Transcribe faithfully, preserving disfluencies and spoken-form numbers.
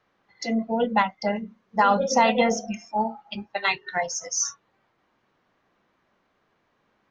Turnbull battled The Outsiders before Infinite Crisis.